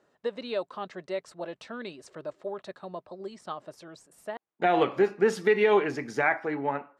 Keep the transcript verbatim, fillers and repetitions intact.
The video contradicts what attorneys for the four Tacoma police officers said. Now look, this, this video is exactly what